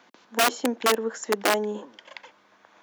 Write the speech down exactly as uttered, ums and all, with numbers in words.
восемь первых свиданий